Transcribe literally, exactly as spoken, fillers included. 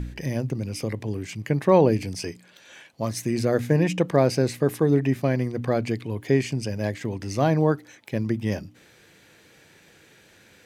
and the Minnesota Pollution Control Agency. Once these are finished, a process for further defining the project locations and actual design work can begin.